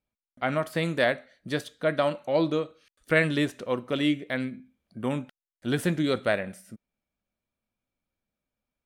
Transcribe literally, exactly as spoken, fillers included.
I'm not saying that just cut down all the friend list or colleague and don't listen to your parents.